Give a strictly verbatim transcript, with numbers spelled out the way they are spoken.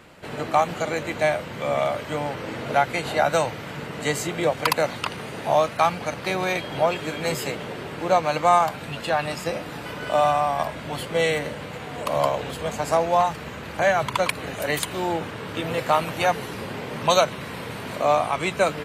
जो काम कर रही थी जो राकेश यादव जेसीबी ऑपरेटर, और काम करते हुए एक मॉल गिरने से पूरा मलबा नीचे आने से आ, उसमें आ, उसमें फंसा हुआ है। अब तक रेस्क्यू टीम ने काम किया, मगर आ, अभी तक